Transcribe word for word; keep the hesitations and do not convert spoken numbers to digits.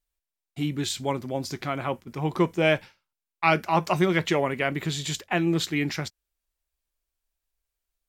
he was one of the ones that kind of helped with the hookup there. I, I, I think I'll get Joe on again because he's just endlessly interesting.